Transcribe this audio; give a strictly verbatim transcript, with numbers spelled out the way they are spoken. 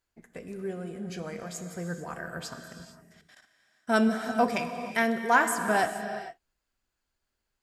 that you really enjoy, or some flavored water or something. Um, okay, and last but